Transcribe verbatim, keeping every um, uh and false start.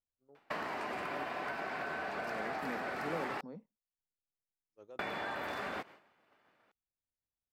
اسمه ايه؟ ولا اسمه ايه؟ ذا جاد